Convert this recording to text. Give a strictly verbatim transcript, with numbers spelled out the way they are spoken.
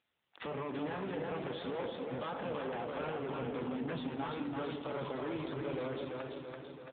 Ferroviari de professió, va treballar per a la Companyia Nacional dels Ferrocarrils de l'Oest.